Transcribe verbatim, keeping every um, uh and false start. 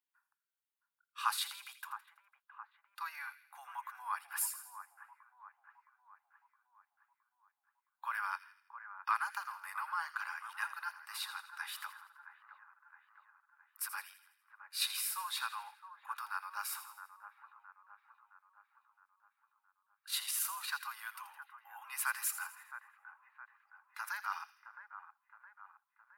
走り人という項目もあります。これはあなたの目の前からいなくなってしまった人、つまり失踪者のことなのだそう。失踪者というと大げさですが、例えば